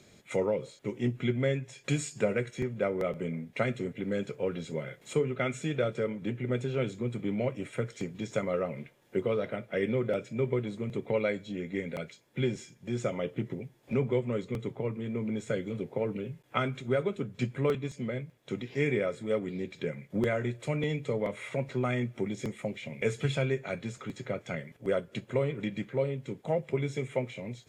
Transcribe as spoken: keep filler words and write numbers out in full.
for us to implement this directive that we have been trying to implement all this while. So you can see that um, the implementation is going to be more effective this time around, because I can I know that nobody is going to call I G again that, please, these are my people. No governor is going to call me, no minister is going to call me. And we are going to deploy these men to the areas where we need them. We are returning to our frontline policing function, especially at this critical time. We are deploying, redeploying to core policing functions